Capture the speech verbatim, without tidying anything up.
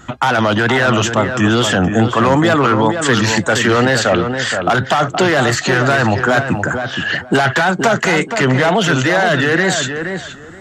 a la mayoría de los partidos en, en Colombia, luego felicitaciones al, al pacto y a la izquierda democrática. La carta que, que enviamos el día de ayer es